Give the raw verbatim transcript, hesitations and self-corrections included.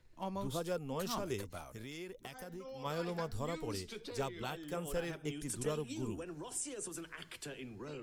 দুই হাজার নয় সালে রের একাধিক মায়োলোমা ধরা পড়ে, যা ব্লাড ক্যান্সারের একটি দুরারোগ্য রূপ।